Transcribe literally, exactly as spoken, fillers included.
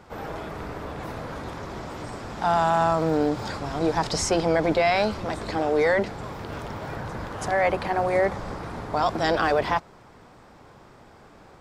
Um, well, you have to see him every day. Might be kind of weird. It's already kind of weird. Well, then I would have